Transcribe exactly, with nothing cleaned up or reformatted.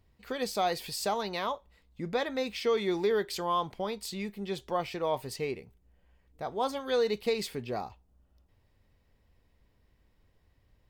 criticized for selling out, you better make sure your lyrics are on point so you can just brush it off as hating. That wasn't really the case for Ja.